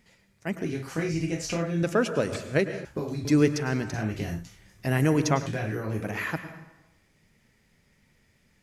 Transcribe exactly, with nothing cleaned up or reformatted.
frankly, you're crazy to get started in the first place, right? But we do it time and time again. And I know we talked about it earlier, but I have